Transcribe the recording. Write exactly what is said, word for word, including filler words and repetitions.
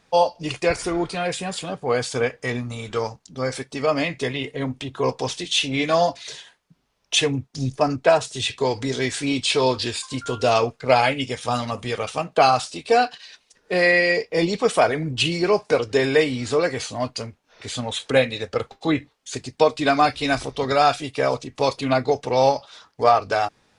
O il terzo e ultima destinazione può essere El Nido, dove effettivamente lì è un piccolo posticino, c'è un, un fantastico birrificio gestito da ucraini che fanno una birra fantastica e, e lì puoi fare un giro per delle isole che sono, che sono splendide, per cui se ti porti la macchina fotografica o ti porti una GoPro, guarda.